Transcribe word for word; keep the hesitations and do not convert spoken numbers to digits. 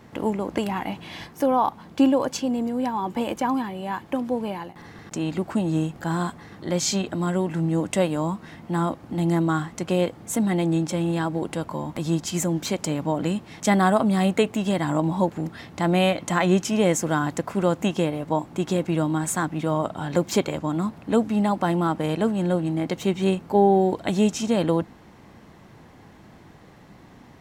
တူလို့သိရတယ်ဆိုတော့ဒီလိုအခြေအနေမျိုးရောက်အောင်ဘယ်အကြောင်းအရာတွေကတွန်းပို့ခဲ့ရလဲဒီလူခွင့်ရေးကလက်ရှိအမားတို့လူမျိုးအတွက်ရောနောက်နိုင်ငံမှာတကယ်စစ်မှန်တဲ့ငြိမ်းချမ်းရေးရဖို့အတွက်ကိုအရေးကြီးဆုံးဖြစ်တယ်ပေါ့လေကျန်တာတော့အများကြီးသိသိခဲ့တာတော့မဟုတ်ဘူးဒါပေမဲ့ဒါအရေးကြီးတယ်ဆိုတာတခုတော့သိခဲ့တယ်ပေါ့သိခဲ့ပြီးတော့မှစပြီးတော့လှုပ်ဖြစ်တယ်ပေါ့နော်လှုပ်ပြီးနောက်ပိုင်းမှာပဲလှုပ်ရင်လှုပ်ရင်လည်းတဖြည်းဖြည်းကိုအရေးကြီးတယ်လို့